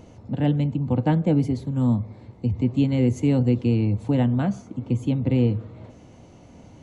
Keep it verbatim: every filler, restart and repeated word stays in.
realmente importante. A veces uno este, tiene deseos de que fueran más y que siempre